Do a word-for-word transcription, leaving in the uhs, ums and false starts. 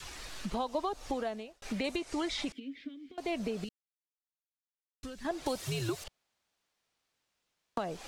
ভগবত পুরাণে দেবী তুলসীকে সম্পদের দেবী, প্রধান পত্নী লক্ষ্মী হয়।